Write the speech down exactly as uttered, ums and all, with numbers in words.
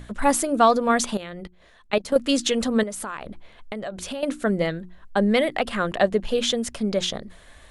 Pressing Valdemar's hand, I took these gentlemen aside, and obtained from them a minute account of the patient's condition.